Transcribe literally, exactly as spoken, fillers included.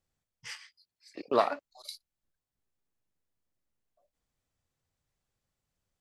Sei lá.